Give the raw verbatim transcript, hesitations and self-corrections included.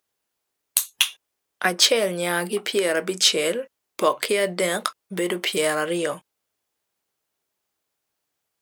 Acel nyanga ki pyera abicel pok ki adek bedo pyera aryo.